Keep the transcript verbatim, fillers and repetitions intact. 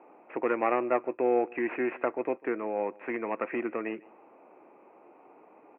そこで学んだことを吸収したことっていうのを次のまたフィールドに